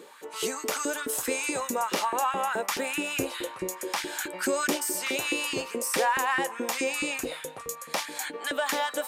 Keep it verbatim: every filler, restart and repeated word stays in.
You couldn't feel my heartbeat, couldn't see inside me. Never had the